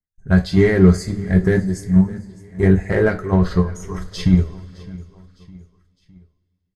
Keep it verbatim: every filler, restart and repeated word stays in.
La ĉielo sin etendis nun kiel hela kloŝo sur ĉio.